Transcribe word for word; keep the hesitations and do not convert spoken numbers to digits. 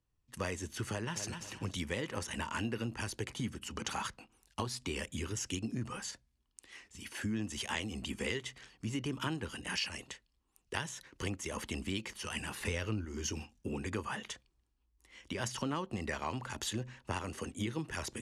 Weise zu verlassen und die Welt aus einer anderen Perspektive zu betrachten, aus der ihres Gegenübers. Sie fühlen sich ein in die Welt, wie sie dem anderen erscheint. Das bringt sie auf den Weg zu einer fairen Lösung ohne Gewalt. Die Astronauten in der Raumkapsel waren von ihrem Perspektiv